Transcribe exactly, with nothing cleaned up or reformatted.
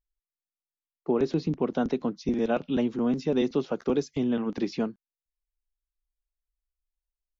Por eso es importante considerar la influencia de estos factores en la nutrición.